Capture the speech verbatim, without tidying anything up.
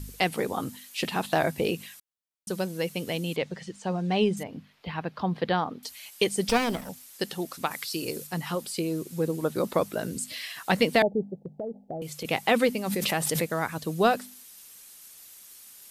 everyone should have therapy. So whether they think they need it because it's so amazing to have a confidant. It's a journal that talks back to you and helps you with all of your problems. I think therapy is just a safe space to get everything off your chest, to figure out how to work